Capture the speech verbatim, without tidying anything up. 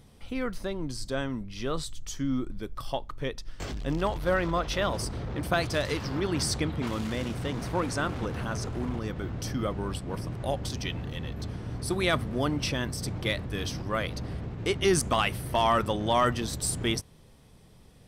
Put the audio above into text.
pared things down just to the cockpit and not very much else. In fact, uh, it's really skimping on many things. For example, it has only about two hours worth of oxygen in it. So we have one chance to get this right. It is by far the largest space